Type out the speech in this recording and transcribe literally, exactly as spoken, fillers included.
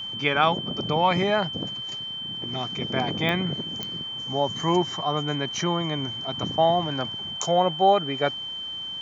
get out the door here and not get back in. More proof other than the chewing and at the foam and the corner board. We got